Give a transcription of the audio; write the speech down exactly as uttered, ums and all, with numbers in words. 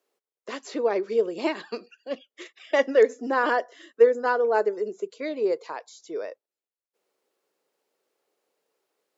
that's who I really am. And there's not, there's not a lot of insecurity attached to it.